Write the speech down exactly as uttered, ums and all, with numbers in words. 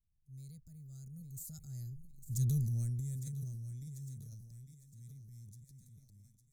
ਮੇਰੇ ਪਰਿਵਾਰ ਨੂੰ ਗੁੱਸਾ ਆਇਆ ਜਦੋਂ ਗੁਆਂਢੀਆਂ ਨੇ ਮਾਮੂਲੀ ਜਿਹੀ ਗੱਲ 'ਤੇ ਮੇਰੀ ਬੇਇੱਜ਼ਤੀ ਕੀਤੀ।